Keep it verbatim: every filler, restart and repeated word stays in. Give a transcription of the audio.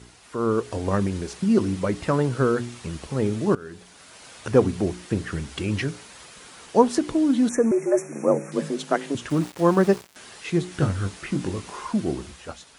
for alarming Miss Neely by telling her in plain words that we both think you're in danger? Or suppose you send me to Miss Welch with instructions to inform her that she has done her pupil a cruel injustice.